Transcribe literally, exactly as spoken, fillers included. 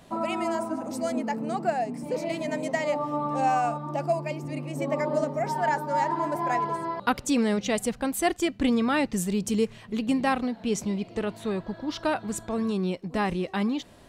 Времени у нас ушло не так много, к сожалению, нам не дали э, такого количества реквизита, как было в прошлый раз, но я думаю, мы справились. Активное участие в концерте принимают и зрители. Легендарную песню Виктора Цоя «Кукушка» в исполнении Дарьи Аниш